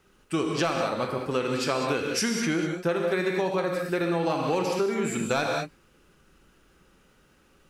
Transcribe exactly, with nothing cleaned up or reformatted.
Jandarma kapılarını çaldı. Çünkü tarım kredi kooperatiflerine olan borçları yüzünden